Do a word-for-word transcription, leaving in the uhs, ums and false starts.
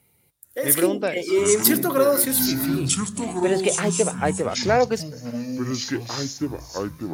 Es Mi pregunta que, es... Eh, en cierto grado sí es fifí. Pero es que ahí te va, ahí te va. Claro que es... Pero es que ahí te va, ahí te va.